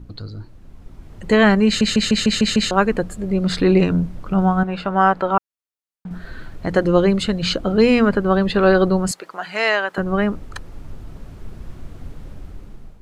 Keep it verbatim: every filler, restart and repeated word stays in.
הזה. תראה, אני איש רק את הצדדים השליליים. כלומר, אני שומעת רק את הדברים שנשארים, את הדברים שלא ירדו מספיק מהר, את הדברים...